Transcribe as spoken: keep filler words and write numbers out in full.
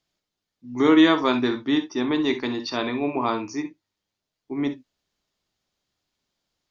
Gloria Vanderbilt yamenyekanye cyane nk'umuhanzi w'imideli.